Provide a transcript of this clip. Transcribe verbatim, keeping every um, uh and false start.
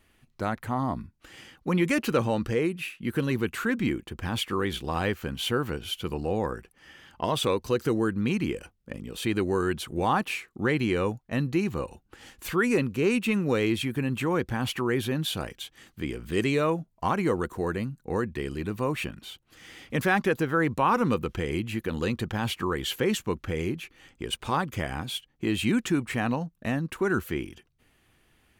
dot com. When you get to the homepage, you can leave a tribute to Pastor Ray's life and service to the Lord. Also, click the word Media, and you'll see the words Watch, Radio, and Devo. Three engaging ways you can enjoy Pastor Ray's insights via video, audio recording, or daily devotions. In fact, at the very bottom of the page, you can link to Pastor Ray's Facebook page, his podcast, his YouTube channel, and Twitter feed.